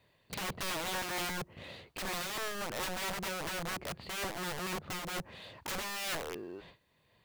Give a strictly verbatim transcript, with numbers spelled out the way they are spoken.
Ich habe da in meinem kleinen äh, Weg erzählen in einer anderen Folge. Aber